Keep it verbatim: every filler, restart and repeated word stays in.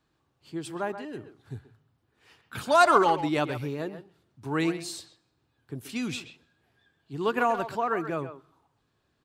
Here's what I do. Clutter, on the other hand, brings confusion. You look at all the clutter and go,